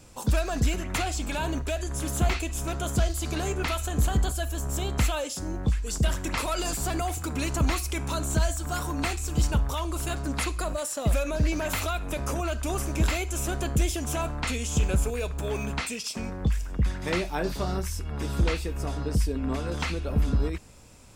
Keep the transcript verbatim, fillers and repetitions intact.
Auch wenn man jede Gleiche allein im Battle recycelt, wird das einzige Label, was ein Zeit, das F S C-Zeichen. Ich dachte, Kolle ist ein aufgeblähter Muskelpanzer, also warum nennst du dich nach braun gefärbtem Zuckerwasser? Wenn man ihn mal fragt, wer Cola-Dosen-Gerät ist, hört er dich und sagt, dich in der Sojabohnen tischen. Hey Alphas, ich will euch jetzt noch ein bisschen Knowledge mit auf den Weg